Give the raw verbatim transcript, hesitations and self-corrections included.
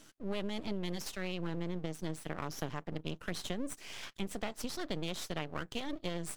women in ministry, women in business that are also happen to be Christians. And so that's usually the niche that I work in, is